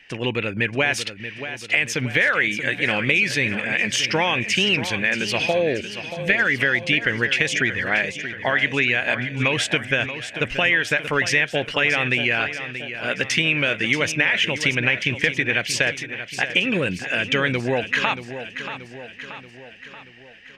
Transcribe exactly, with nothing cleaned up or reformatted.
a little bit of the Midwest, of the Midwest and some very, uh, you know, amazing uh, and strong teams, and, and there's a whole very, very deep and rich history there. I, arguably, uh, most of the the players that, for example, played on the uh, uh, the team, uh, the U S national team in nineteen fifty that upset uh, England uh, during the World Cup.